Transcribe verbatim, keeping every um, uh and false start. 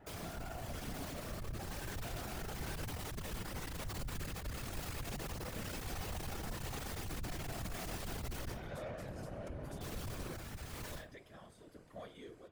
The council to point you with